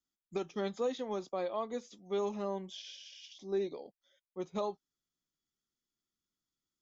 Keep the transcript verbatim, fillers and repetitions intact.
The translation was by August Wilhelm Schlegel, with help